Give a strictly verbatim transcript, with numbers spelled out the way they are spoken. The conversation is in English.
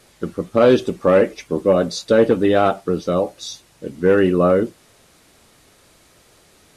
The proposed approach provides state-of-the-art results at very low